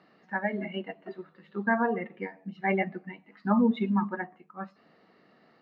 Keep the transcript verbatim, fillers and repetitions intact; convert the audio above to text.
väljaheidete suhtes tugev allergia, mis väljendub näiteks nohu, silmapõletiku vastu.